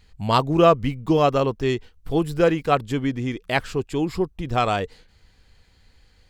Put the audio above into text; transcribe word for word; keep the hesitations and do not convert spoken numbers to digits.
মাগুরা বিজ্ঞ আদালতে ফৌজদারি কার্যবিধির একশো চৌষট্টি ধারায়